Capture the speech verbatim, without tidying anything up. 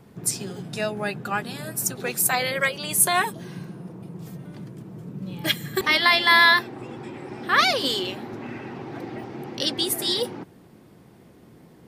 to Gilroy Gardens. Super excited, right, Lisa? Yeah. Hi, Lila. Hi. A B C.